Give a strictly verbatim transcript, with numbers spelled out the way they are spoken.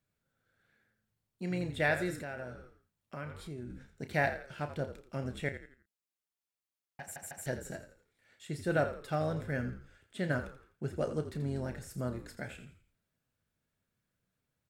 You mean Jazzy's got a... On cue, the cat hopped up on the chair headset. She stood up, tall and prim, chin up, with what looked to me like a smug expression.